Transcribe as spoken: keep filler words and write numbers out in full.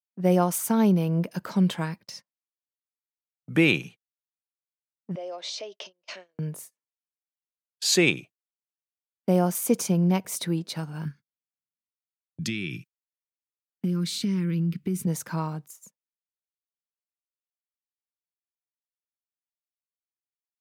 They are signing a contract. B. They are shaking hands. C. They are sitting next to each other. D. They are sharing business cards.